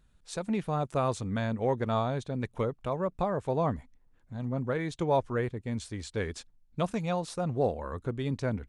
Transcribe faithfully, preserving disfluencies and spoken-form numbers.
seventy-five thousand men organized and equipped are a powerful army, and when raised to operate against these states, nothing else than war could be intended.